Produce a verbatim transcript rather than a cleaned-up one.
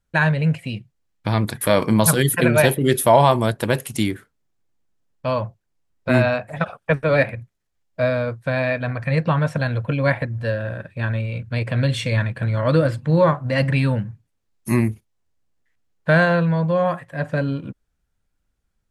العاملين كتير. فهمتك، احنا فالمصاريف كذا المصاريف واحد. اللي بيدفعوها مرتبات كتير. اه، امم. فاحنا كذا واحد. آه، فلما كان يطلع مثلا لكل واحد آه، يعني ما يكملش، يعني كان يقعدوا اسبوع باجر يوم. امم. فالموضوع اتقفل